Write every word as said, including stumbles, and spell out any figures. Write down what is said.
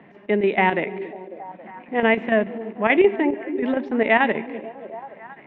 in the attic. And I said, why do you think he lives in the attic?